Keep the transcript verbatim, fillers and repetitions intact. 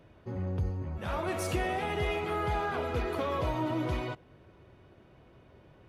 Now it's getting